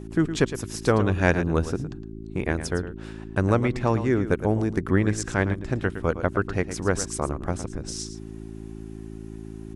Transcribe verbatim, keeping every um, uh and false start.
"Threw chips of stone ahead and listened," he answered, "and let me tell you that only the greenest kind of tenderfoot ever takes risks on a precipice."